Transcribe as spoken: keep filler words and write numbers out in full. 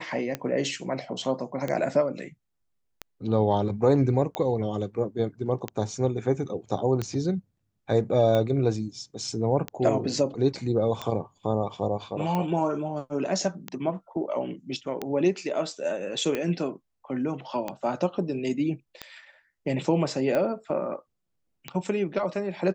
هياكل عيش وملح وسلطه وكل حاجه على قفاه ولا ايه؟ لو على براين دي ماركو او لو على برا- دي ماركو بتاع السنه اللي فاتت او بتاع اول السيزون هيبقى جيم لذيذ. بس دي اه ماركو بالظبط. ليتلي بقى خرا خرا خرا خرا ما هو خرا. ما هو ما هو للاسف دي ماركو او مش هو ليتلي اصلا، سوري انتر كلهم خرا، فاعتقد ان دي يعني فورمه سيئه، ف hopefully يرجعوا تاني لحالتهم